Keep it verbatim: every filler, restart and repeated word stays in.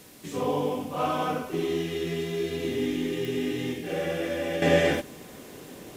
Son partite